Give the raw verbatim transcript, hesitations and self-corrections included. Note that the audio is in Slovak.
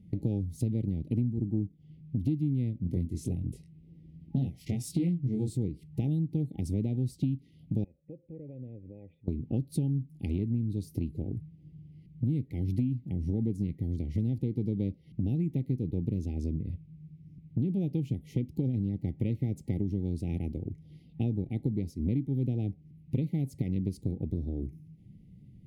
ako severne od Edinburgu, v dedine Brentisland. Mala šťastie, že vo svojich talentoch a zvedavosti bola podporovaná zvlášť svojim otcom a jedným zo strýkov. Nie každý, až vôbec nie každá žena v tejto dobe mali takéto dobré zázemie. Nebola to však všetko len nejaká prechádzka ružovou záradou, alebo ako by asi Mary povedala, prechádzka nebeskou oblohou.